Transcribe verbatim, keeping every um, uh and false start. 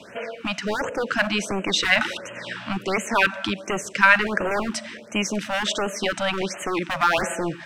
mit Hochdruck an diesem Geschäft und deshalb gibt es keinen Grund, diesen Vorstoß hier dringlich zu überweisen.